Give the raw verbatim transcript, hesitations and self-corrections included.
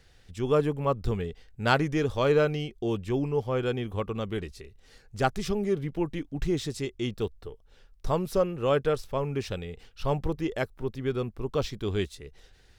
যোগাযোগ মাধ্যমে নারীদের হয়রানি ও যৌন হয়রানির ঘটনা বেড়েছে। জাতিসংঘের রিপোর্টে উঠে এসেছে এই তথ্য। থমসন রয়টার্স ফাউন্ডেশনে সম্প্রতি এক প্রতিবেদন প্রকাশিত হয়েছে।